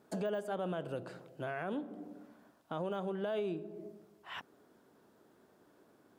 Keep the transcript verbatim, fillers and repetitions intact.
ገለጻ በማድረግ نعم አሁን አሁን ላይ